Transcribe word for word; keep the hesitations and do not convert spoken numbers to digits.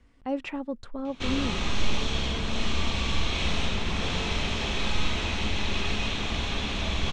I have traveled twelve leagues.